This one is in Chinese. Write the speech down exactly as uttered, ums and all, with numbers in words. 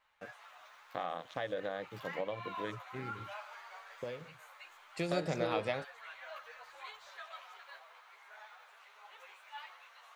他害人啊，就什么咯，对不对？嗯，对，就是可能好像。